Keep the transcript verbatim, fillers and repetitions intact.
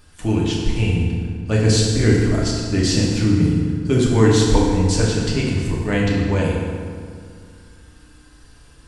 Foolish pain, like a spear thrust, they sent through me, those words spoken in such a taken-for-granted way.